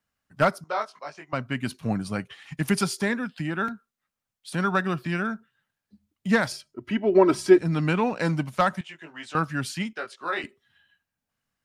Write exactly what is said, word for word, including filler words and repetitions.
That's that's I think my biggest point is like if it's a standard theater, standard regular theater, yes, people want to sit in the middle, and the fact that you can reserve your seat, that's great.